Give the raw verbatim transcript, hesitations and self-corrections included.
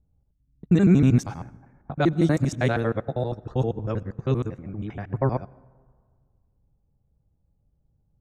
The meantime, about these things I are all cold over clothing we had brought up.